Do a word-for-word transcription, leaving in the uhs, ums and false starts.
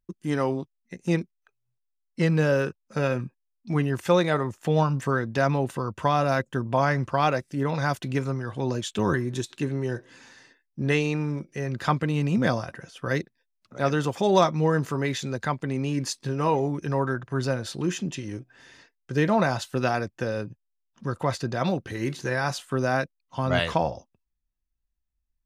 you know, in, in the, uh, when you're filling out a form for a demo for a product or buying product, you don't have to give them your whole life story. You just give them your name and company and email address, right? Right. Now, there's a whole lot more information the company needs to know in order to present a solution to you, but they don't ask for that at the request a demo page. They ask for that on right. the call.